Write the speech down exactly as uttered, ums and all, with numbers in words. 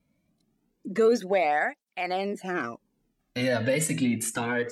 goes where and ends how? Yeah, basically it starts